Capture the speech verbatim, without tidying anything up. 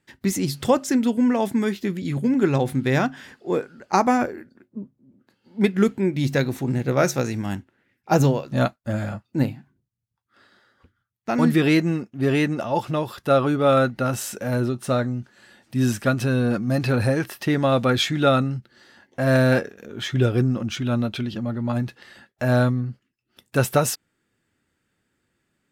bis ich trotzdem so rumlaufen möchte, wie ich rumgelaufen wäre, aber mit Lücken, die ich da gefunden hätte. Weißt du, was ich meine? Also, ja, ja, ja. Nee. Dann und wir reden, wir reden auch noch darüber, dass äh, sozusagen dieses ganze Mental Health Thema bei Schülern, äh, Schülerinnen und Schülern natürlich immer gemeint, ähm, dass das